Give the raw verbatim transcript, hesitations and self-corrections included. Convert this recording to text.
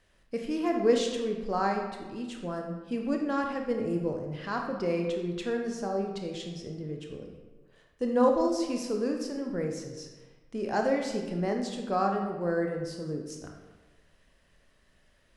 If he had wished to reply to each one, he would not have been able in half a day to return the salutations individually. The nobles he salutes and embraces, the others he commends to God in a word and salutes them.